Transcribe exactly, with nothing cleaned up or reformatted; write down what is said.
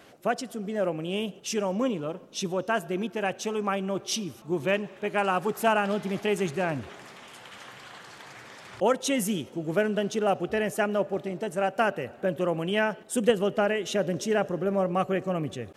Faceți un bine României și românilor și votați demiterea celui mai nociv guvern pe care l-a avut țara în ultimii treizeci de ani. Orice zi cu guvernul Dăncilă la putere înseamnă oportunități ratate pentru România, subdezvoltare și adâncirea problemelor macroeconomice.